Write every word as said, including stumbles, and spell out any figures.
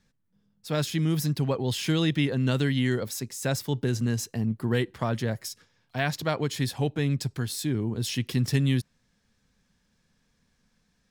So as she moves into what will surely be another year of successful business and great projects, I asked about what she's hoping to pursue as she continues.